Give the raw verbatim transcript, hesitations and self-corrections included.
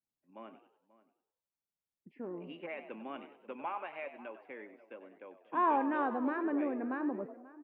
money. True. He had the money. The mama had to know Terry was selling dope too. Oh no, the mama knew, and the mama was